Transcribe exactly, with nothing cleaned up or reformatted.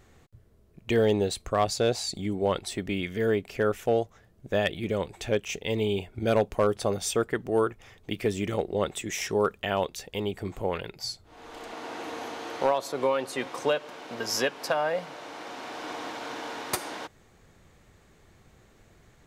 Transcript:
During this process, you want to be very careful that you don't touch any metal parts on the circuit board because you don't want to short out any components. We're also going to clip the zip tie.